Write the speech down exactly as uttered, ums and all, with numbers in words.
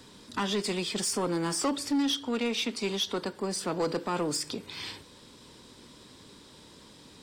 А жители Херсона на собственной шкуре ощутили, что такое свобода по-русски.